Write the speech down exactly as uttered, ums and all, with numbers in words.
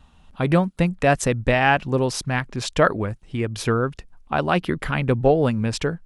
"I don't think that's a bad little smack to start with," he observed. "I like your kind of bowling, mister."